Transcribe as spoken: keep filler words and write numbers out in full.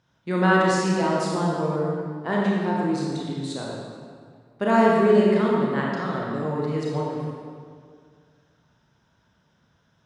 Your Majesty doubts my word, and you have reason to do so. But I have really come in that time, though it is wonderful.